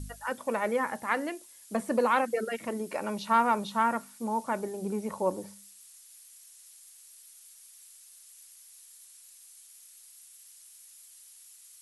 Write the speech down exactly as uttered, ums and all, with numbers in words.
أدخل عليها أتعلّم، بس بالعربي الله يخلّيك، أنا مش هاع مش هاعرف مواقع بالإنجليزي خالص.